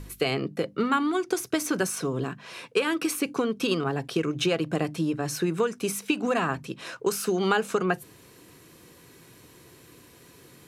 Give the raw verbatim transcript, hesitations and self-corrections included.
Sente, ma molto spesso da sola, e anche se continua la chirurgia riparativa sui volti sfigurati o su malformazioni